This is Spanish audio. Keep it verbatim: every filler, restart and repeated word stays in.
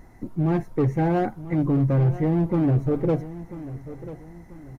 más pesada en comparación con las otras.